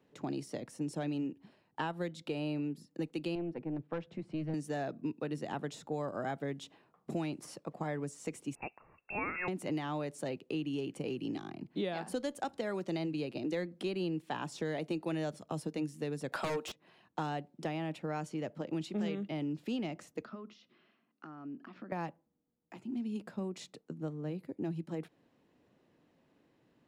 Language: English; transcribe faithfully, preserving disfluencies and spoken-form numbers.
twenty-six. And so, I mean, average games, like the games, like in the first two seasons, the what is the average score or average points acquired was sixty-six points, and now it's like eighty-eight to eighty-nine. Yeah. yeah. So that's up there with an N B A game. They're getting faster. I think one of the also things, there was a coach, uh, Diana Taurasi, that played when she played mm-hmm. in Phoenix. The coach, um, I forgot, I think maybe he coached the Lakers. No, he played